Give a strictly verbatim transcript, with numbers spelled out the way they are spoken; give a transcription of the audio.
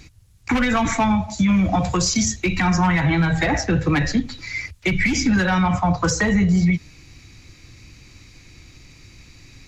Pour les enfants qui ont entre six et quinze ans, il n'y a rien à faire, c'est automatique. Et puis, si vous avez un enfant entre seize et dix-huit